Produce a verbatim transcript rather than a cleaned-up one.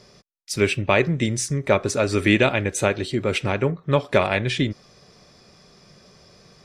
Zwischen beiden Diensten gab es also weder eine zeitliche Überschneidung noch gar eine Schiene.